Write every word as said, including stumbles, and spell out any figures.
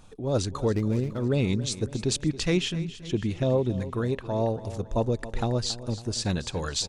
It was accordingly arranged that the disputation should be held in the great hall of the public palace of the senators.